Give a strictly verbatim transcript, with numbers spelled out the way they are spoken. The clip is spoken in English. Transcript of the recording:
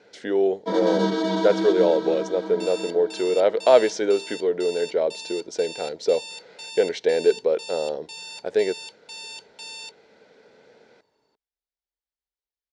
fuel. Um, that's really all it was. Nothing, nothing more to it. I've, obviously, those people are doing their jobs too at the same time, so you understand it. But um, I think it's